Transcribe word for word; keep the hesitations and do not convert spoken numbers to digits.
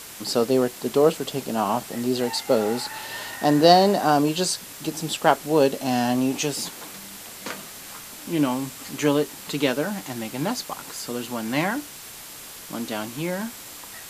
So they were the doors were taken off, and these are exposed. And then um, you just get some scrap wood, and you just, you know, drill it together and make a nest box. So there's one there, one down here,